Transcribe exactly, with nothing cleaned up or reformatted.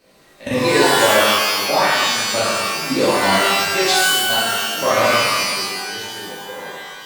And he is like walking, but you are